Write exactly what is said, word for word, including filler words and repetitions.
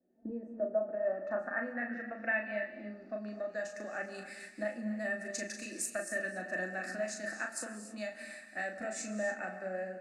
Nie jest to dobry czas ani na grzybobranie pomimo deszczu, ani na inne wycieczki i spacery na terenach leśnych. Absolutnie prosimy, aby